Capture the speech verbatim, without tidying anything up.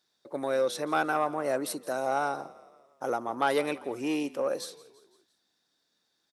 Como de dos semanas vamos allá a visitar a, a la mamá allá en el Cují y todo eso.